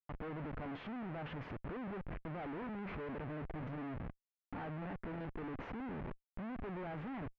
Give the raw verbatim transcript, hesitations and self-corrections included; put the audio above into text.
по поводу кончины вашей супруги Валерии Федоровны Кудиной. Однако ни по лицу, ни по глазам